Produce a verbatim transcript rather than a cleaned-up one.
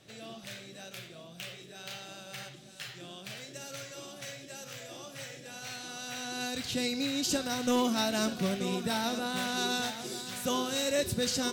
یا حیدر و یا حیدر یا حیدر و یا حیدر و یا حیدر کی میشه منو حرم کنی دعوت زائرت بشم